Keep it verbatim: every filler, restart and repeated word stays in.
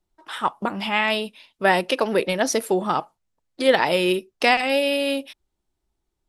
học bằng hai và cái công việc này nó sẽ phù hợp với lại cái